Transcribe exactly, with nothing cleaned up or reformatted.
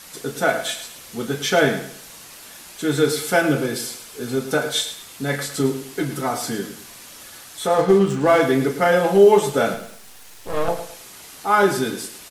attached with a chain, just as Fenris is attached next to Yggdrasil. So who's riding the pale horse then? Well, Isis.